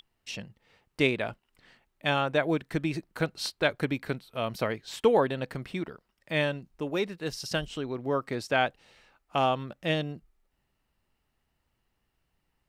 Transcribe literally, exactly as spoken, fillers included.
data uh, that would could be that could be uh, I'm sorry stored in a computer. And the way that this essentially would work is that um, and